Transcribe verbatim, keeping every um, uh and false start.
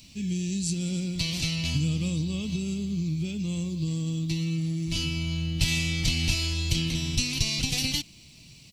Yaraladı ve